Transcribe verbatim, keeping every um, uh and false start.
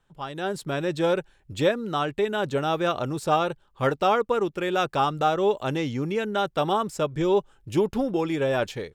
Finance manager જેમ નાલ્ટેના જણાવ્યા અનુસાર, હડતાળ પર ઉતરેલા કામદારો અને યુનિયનના તમામ સભ્યો જૂઠું બોલી રહ્યા છે.